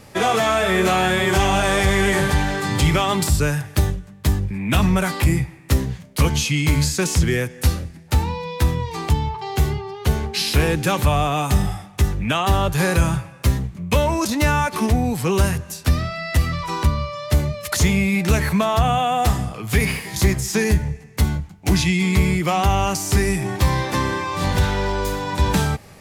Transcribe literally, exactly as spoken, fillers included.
Laj, laj, laj. Dívám se na mraky, točí se svět. Šedavá nádhera bouřňáků vlet. V křídlech má vichřici, užívá si